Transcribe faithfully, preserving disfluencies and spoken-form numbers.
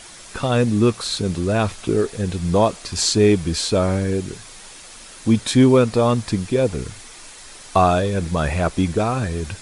kind looks and laughter, and naught to say beside. We two went on together, I and my happy guide.